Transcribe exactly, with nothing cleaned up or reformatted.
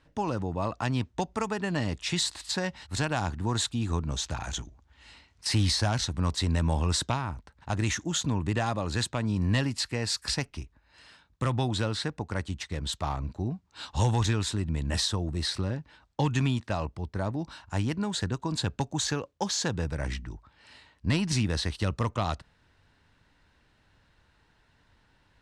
nepolevoval ani po provedené čistce v řadách dvorských hodnostářů. Císař v noci nemohl spát a když usnul, vydával ze spaní nelidské skřeky. Probouzel se po kratičkém spánku, hovořil s lidmi nesouvisle, odmítal potravu a jednou se dokonce pokusil o sebevraždu. Nejdříve se chtěl proklát